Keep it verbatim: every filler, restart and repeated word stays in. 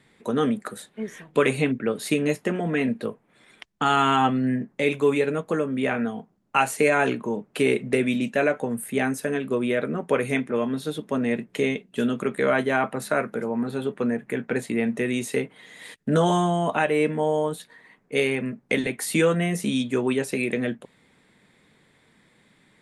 económicos. Eso. Por ejemplo, si en este momento am, el gobierno colombiano hace algo que debilita la confianza en el gobierno, por ejemplo, vamos a suponer que, yo no creo que vaya a pasar, pero vamos a suponer que el presidente dice, no haremos em, elecciones y yo voy a seguir en el